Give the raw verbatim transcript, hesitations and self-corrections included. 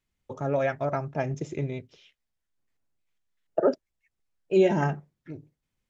Kalau yang orang Prancis ini. Terus iya.